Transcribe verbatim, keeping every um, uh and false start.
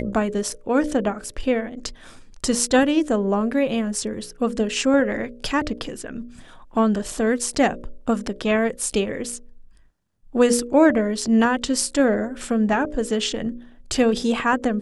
by this Orthodox parent to study the longer answers of the shorter catechism on the third step of the garret stairs, with orders not to stir from that position till he had them